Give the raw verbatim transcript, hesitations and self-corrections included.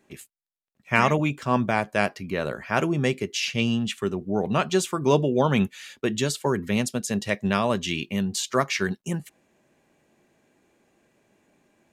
How do we combat that together? How do we make a change for the world, not just for global warming, but just for advancements in technology and structure and infrastructure?